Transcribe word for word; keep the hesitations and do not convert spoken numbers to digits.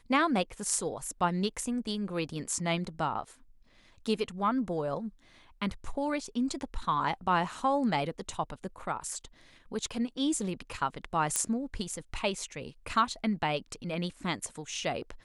Now make the sauce by mixing the ingredients named above. Give it one boil and pour it into the pie by a hole made at the top of the crust, which can easily be covered by a small piece of pastry cut and baked in any fanciful shape,